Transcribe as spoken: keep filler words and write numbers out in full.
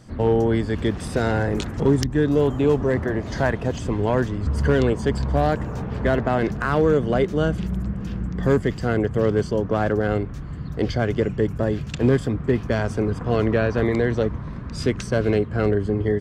Always a good sign. Always a good little deal breaker to try to catch some largies. It's currently six o'clock. Got about an hour of light left. Perfect time to throw this little glide around and try to get a big bite. And there's some big bass in this pond, guys. I mean, there's like six, seven, eight pounders in here.